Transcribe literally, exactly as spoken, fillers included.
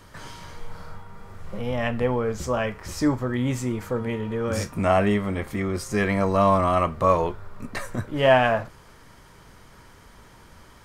And it was like super easy for me to do it. Not even if he was sitting alone on a boat. Yeah.